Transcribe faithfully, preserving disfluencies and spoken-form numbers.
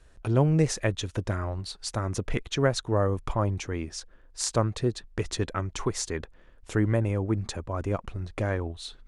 Along this edge of the downs stands a picturesque row of pine trees, stunted, bittered and twisted through many a winter by the upland gales.